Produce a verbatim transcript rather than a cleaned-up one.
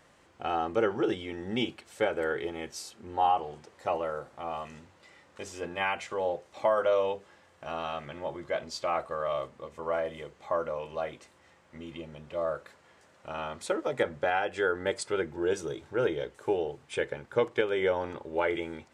um, but a really unique feather in its mottled color. Um, this is a natural Pardo, um, and what we've got in stock are a, a variety of Pardo light, medium, and dark. Um, sort of like a badger mixed with a grizzly. Really a cool chicken. Coq de Leon whiting